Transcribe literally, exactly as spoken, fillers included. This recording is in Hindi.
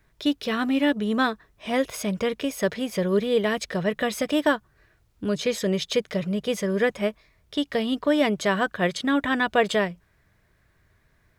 कि क्या मेरा बीमा हेल्थ सेंटर के सभी ज़रूरी इलाज कवर कर सकेगा। मुझे सुनिश्चित करने की ज़रूरत है कि कहीं कोई अनचाहा खर्च न उठाना पड़ जाए।